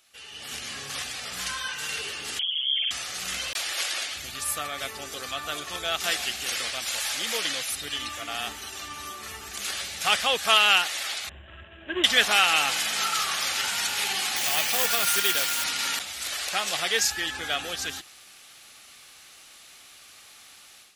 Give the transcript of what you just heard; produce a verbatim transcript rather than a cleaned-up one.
藤沢がコントロール、また宇都が入っていっているとカンポ、三森のスクリーンから高岡、スリー決めた。高岡のスリーです。ターンも激しくいくがもう一度